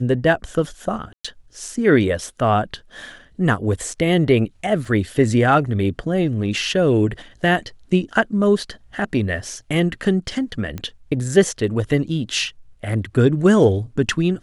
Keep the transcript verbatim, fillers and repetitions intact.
the depth of thought, serious thought, notwithstanding every physiognomy plainly showed that the utmost happiness and contentment existed within each, and goodwill between